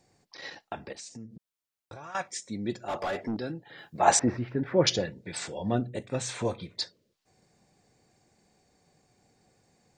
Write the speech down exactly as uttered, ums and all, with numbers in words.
Am besten fragt die Mitarbeitenden, was sie sich denn vorstellen, bevor man etwas vorgibt.